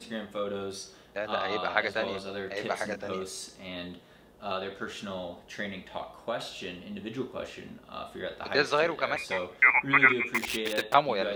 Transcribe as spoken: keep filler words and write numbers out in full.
Instagram photos, uh, as well as other tips and posts, and uh, their personal training talk question, individual question uh, for you at the high school. So really do appreciate it.